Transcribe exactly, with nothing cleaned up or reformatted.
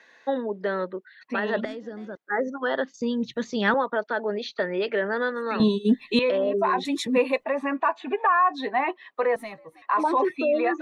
Mudando, mas há Sim. dez anos atrás não era assim, tipo assim, ah, uma protagonista negra, não, não, não, não. Sim, e aí é... a gente vê representatividade, né? Por exemplo, a Mas sua filha